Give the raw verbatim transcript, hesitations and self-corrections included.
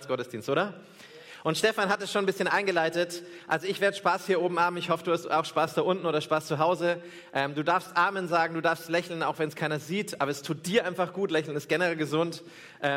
Gottesdienst, oder? Und Stefan hat es schon ein bisschen eingeleitet. Also ich werde Spaß hier oben haben. Ich hoffe, du hast auch Spaß da unten oder Spaß zu Hause. Ähm, du darfst Amen sagen, du darfst lächeln, auch wenn es keiner sieht. Aber es tut dir einfach gut. Lächeln ist generell gesund. Ähm,